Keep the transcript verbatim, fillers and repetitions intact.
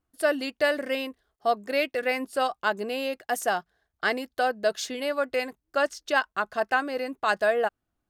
ताचो little ran हो great रॅनचो आग्नेयेक आसा, आनी तो दक्षिणेवटेन कचच्या आखातामेरेन पातळ्ळा.